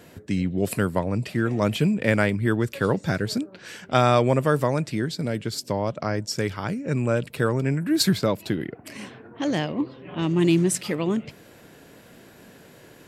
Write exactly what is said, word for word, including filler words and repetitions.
the Wolfner Volunteer Luncheon, and I'm here with Carol Patterson, uh, one of our volunteers, and I just thought I'd say hi and let Carolyn introduce herself to you. Hello, uh, my name is Carolyn.